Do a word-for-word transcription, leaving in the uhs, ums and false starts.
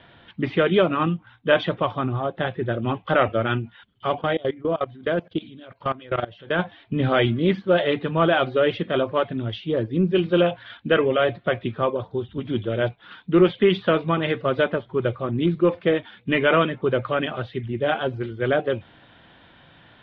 بسیاری آنان در شفاخانه‌ها تحت درمان قرار دارند. آقای ایوب افزوده است که این ارقام ارائه شده نهایی نیست و احتمال افزایش تلفات ناشی از این زلزله در ولایت پکتیکا و خوست وجود دارد. درست پیش سازمان حفاظت از کودکان نیز گفت که نگران کودکان آسیب دیده از زلزله در